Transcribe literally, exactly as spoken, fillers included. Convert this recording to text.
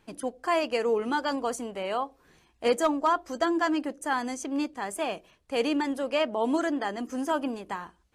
조카에게로 옮아간 것인데요. 애정과 부담감이 교차하는 심리 탓에 대리만족에 머무른다는 분석입니다.